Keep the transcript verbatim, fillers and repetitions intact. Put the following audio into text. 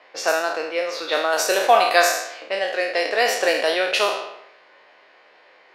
Estarán atendiendo sus llamadas telefónicas en el treinta y tres, treinta y ocho,